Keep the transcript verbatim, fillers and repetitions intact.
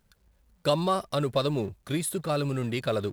కమ్మ అను పదము క్రీస్తు కాలము నుండి కలదు.